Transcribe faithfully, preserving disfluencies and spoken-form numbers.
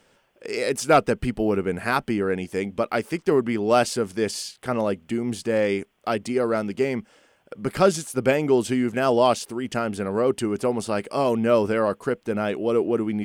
It's not that people would have been happy or anything, but I think there would be less of this kind of like doomsday idea around the game. Because it's the Bengals who you've now lost three times in a row to, it's almost like, oh, no, they're our kryptonite. What, what do we need